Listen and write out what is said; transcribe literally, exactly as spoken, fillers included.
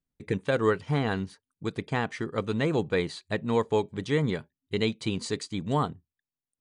Confederate hands with the capture of the naval base at Norfolk, Virginia in eighteen sixty-one.